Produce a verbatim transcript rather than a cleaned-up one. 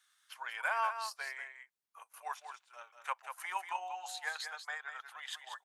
three and out. They forced a couple field goals. Yes, that made it a three-score